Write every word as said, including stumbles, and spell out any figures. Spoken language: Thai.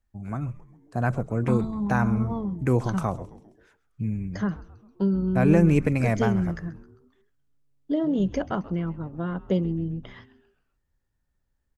ผมมั้งตอนนั้นผมก็อ๋ดูตามอดูของเขาค่ะอืมค่ะอืแล้วมเรื่องนี้เป็นยังก็จริงไงบ้างครับค่ะ เรื่องนี้ก็ออกแนวแบบว่าเป็น